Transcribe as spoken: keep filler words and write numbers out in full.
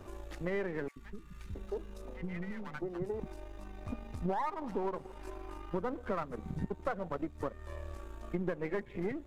நேயர்களுக்கு வாரந்தோறும் புதன்கிழமை புத்தக மதிப்புரை இந்த நிகழ்ச்சியில்